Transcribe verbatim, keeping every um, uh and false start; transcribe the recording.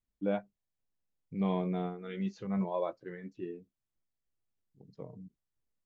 non, non inizio una nuova, altrimenti appunto,